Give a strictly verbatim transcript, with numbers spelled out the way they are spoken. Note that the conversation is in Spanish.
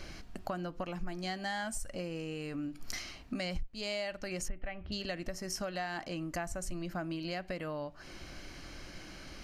Cuando por las mañanas eh, me despierto y estoy tranquila, ahorita estoy sola en casa sin mi familia, pero